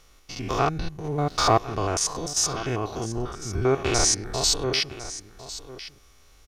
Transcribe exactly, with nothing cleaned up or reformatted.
Die Brandenburger traten bereits kurz nach ihrer Gründung in höherklassigen Ausrüstung.